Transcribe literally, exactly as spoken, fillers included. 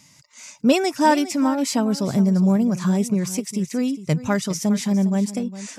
Mainly cloudy tomorrow. Showers will end in the morning with highs near sixty-three, then partial sunshine on Wednesday.